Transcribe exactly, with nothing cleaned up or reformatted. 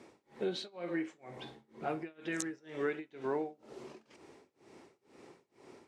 And so I reformed. I've got everything ready to roll.